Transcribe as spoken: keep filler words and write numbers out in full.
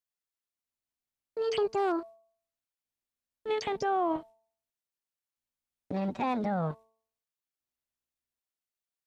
Nintendo. Nintendo. Nintendo.